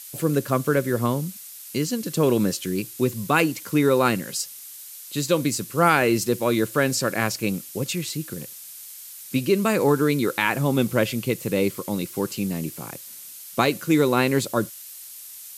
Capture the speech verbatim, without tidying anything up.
from the comfort of your home isn't a total mystery with Byte clear aligners. Just don't be surprised if all your friends start asking, what's your secret? Begin by ordering your at-home impression kit today for only fourteen ninety-five dollars. Byte clear aligners are